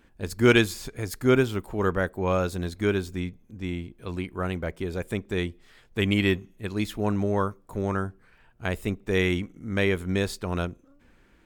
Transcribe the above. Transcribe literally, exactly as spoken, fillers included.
as good as as good as the quarterback was, and as good as the the elite running back is, I think they they needed at least one more corner. I think they may have missed on a